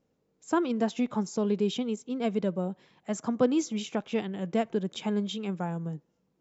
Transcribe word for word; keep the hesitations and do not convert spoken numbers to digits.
some industry consolidation is inevitable as companies restructure and adapt to the challenging environment